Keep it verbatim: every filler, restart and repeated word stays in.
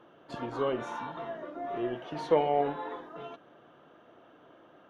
utilisons ici et qui sont